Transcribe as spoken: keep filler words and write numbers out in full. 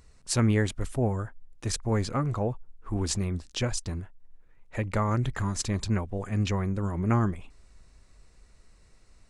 Some years before, this boy's uncle, who was named Justin, had gone to Constantinople and joined the Roman army.